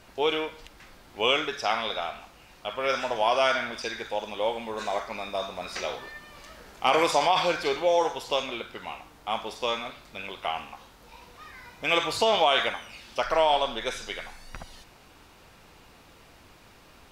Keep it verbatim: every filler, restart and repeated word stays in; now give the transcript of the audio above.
ഒരു world channel കാണണം. അപ്പോഴേ നമ്മുടെ വാതായനങ്ങൾ ശരിക്കും തുറന്ന് ലോകം മുഴുവൻ നടക്കുന്ന എന്താണെന്ന് മനസ്സിലാവുള്ളൂ. അറിവ് സമാഹരിച്ച് ഒരുപാട് പുസ്തകങ്ങൾ ലഭ്യമാണ്. ആ പുസ്തകങ്ങൾ നിങ്ങൾ കാണണം. നിങ്ങൾ പുസ്തകം വായിക്കണം. ചക്രവാളം വികസിപ്പിക്കണം.